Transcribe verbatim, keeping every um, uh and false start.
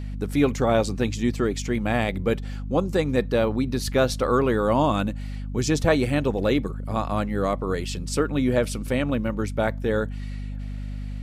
the field trials and things you do through Extreme Ag. But one thing that uh, we discussed earlier on was just how you handle the labor uh, on your operation. Certainly you have some family members back there.